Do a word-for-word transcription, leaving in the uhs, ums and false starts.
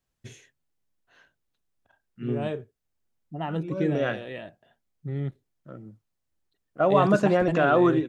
مش امم عارف، انا عملت كده المهم يعني. يعني. امم. هو هي عامة هتسرح يعني تاني ولا كأول، ايه؟